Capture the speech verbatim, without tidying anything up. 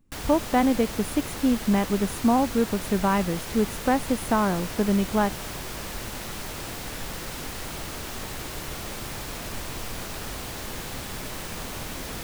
Pope Benedict the sixteenth met with a small group of survivors to express his sorrow for the neglect